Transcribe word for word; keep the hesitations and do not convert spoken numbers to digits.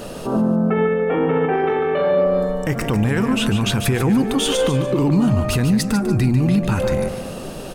Εκ των μέρους ενός αφιερώματος στον Ρουμάνο πιανίστα Ντίνου Λιπάτη.